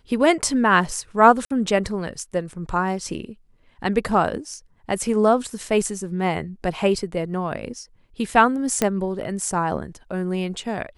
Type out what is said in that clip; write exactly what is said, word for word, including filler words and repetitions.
He went to mass rather from gentleness than from piety, and because, as he loved the faces of men but hated their noise, he found them assembled and silent only in church.